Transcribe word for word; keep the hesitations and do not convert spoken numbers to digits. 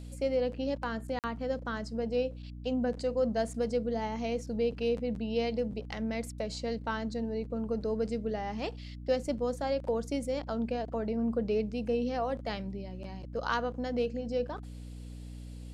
से दे रखी है पाँच से आठ है तो पाँच बजे। इन बच्चों को दस बजे बुलाया है सुबह के। फिर बीएड एमएड स्पेशल पाँच जनवरी को उनको दो बजे बुलाया है। तो ऐसे बहुत सारे कोर्सेज हैं, उनके अकॉर्डिंग उनको डेट दी गई है और टाइम दिया गया है, तो आप अपना देख लीजिएगा।